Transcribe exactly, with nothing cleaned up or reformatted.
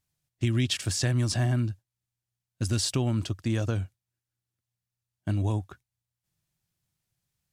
He reached for Samuel's hand as the storm took the other, and woke.